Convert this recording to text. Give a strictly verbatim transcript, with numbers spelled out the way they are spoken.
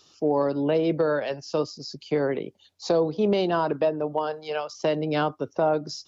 for labor and Social Security. So he may not have been the one, you know, sending out the thugs